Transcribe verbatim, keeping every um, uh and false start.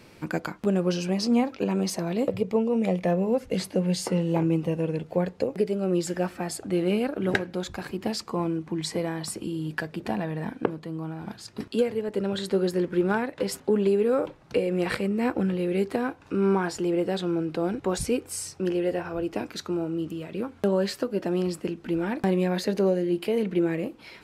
caca. Bueno, pues os voy a enseñar la mesa, ¿vale? Aquí pongo mi altavoz, esto es el ambientador del cuarto. Aquí tengo mis gafas de ver, luego dos cajitas con pulseras y caquita, la verdad, no tengo nada más. Y arriba tenemos esto que es del Primar, es un libro, eh, mi agenda, una libreta, más libretas un montón, post-its, mi libreta favorita, que es como mi diario. Luego esto que también es del Primar. Madre mía, va a ser todo del Ikea del Primar, ¿eh?